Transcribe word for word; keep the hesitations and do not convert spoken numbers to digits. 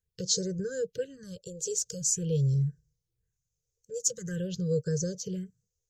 Очередное пыльное индийское селение. Ни тебе дорожного указателя,